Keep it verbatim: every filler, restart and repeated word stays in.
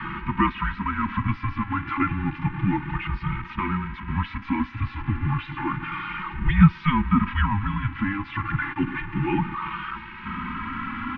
The best reason I have for this is in my title of the book, which is It's Not Aliens Worse, It's Us, This is the Worst Part. We assumed that if we were really advanced or could help people out,